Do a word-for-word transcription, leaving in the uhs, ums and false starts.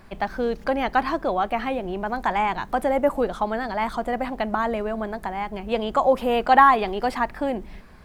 แต่คือก็เนี่ยก็ถ้าเกิดว่าแกให้อย่างนี้มาตั้งแต่แรกอ่ะก็จะได้ไปคุยกับเขามาตั้งแต่แรกเขาจะได้ไปทำกันบ้านเลเวลมันตั้งแต่แรกไงอย่างนี้ก็โอเคก็ได้อย่างนี้ก็ชัดขึ้น